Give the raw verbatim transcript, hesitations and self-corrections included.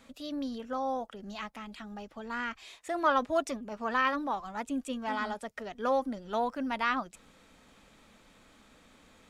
ที่มีโรคหรือมีอาการทางไบโพล่าซึ่งพอเราพูดถึงไบโพล่าต้องบอกกันว่าจริงๆเวลาเราจะเกิดโรคหนึ่งโรคขึ้นมาได้ของ